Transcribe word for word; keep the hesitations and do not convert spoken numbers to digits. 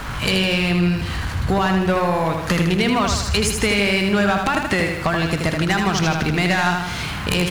Eh, cuando terminemos esta nueva parte con la que terminamos la primera eh,